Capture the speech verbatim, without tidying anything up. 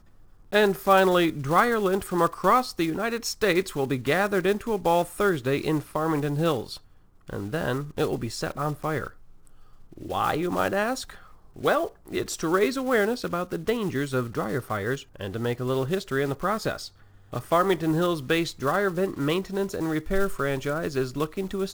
And finally, dryer lint from across the United States will be gathered into a ball Thursday in Farmington Hills, and then it will be set on fire. Why, you might ask? Well, it's to raise awareness about the dangers of dryer fires and to make a little history in the process. A Farmington Hills-based dryer vent maintenance and repair franchise is looking to establish